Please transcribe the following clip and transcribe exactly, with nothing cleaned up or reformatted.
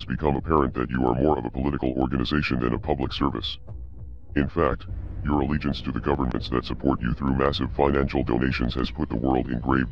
it's become apparent that you are more of a political organization than a public service. In fact, your allegiance to the governments that support you through massive financial donations has put the world in grave